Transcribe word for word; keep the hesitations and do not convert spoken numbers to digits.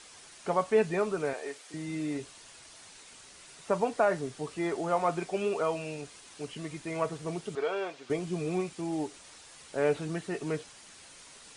ficava perdendo, né, esse, essa vantagem, porque o Real Madrid, como é um, um time que tem uma torcida muito grande, vende muito é, suas